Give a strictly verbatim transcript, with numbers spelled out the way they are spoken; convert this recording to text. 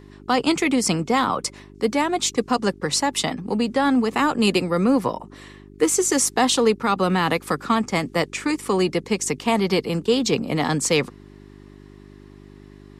By introducing doubt, the damage to public perception will be done without needing removal. This is especially problematic for content that truthfully depicts a candidate engaging in unsavory.